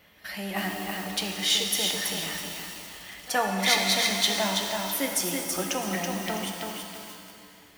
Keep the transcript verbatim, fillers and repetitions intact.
黑暗这个世界的黑暗，叫我们深深的知道自己和众人都都